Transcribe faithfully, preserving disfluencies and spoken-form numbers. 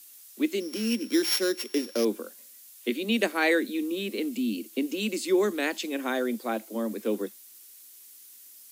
With Indeed, your search is over. If you need to hire, you need Indeed. Indeed is your matching and hiring platform with over